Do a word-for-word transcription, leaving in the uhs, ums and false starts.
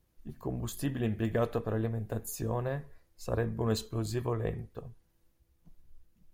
Il combustibile impiegato per l'alimentazione sarebbe un esplosivo lento.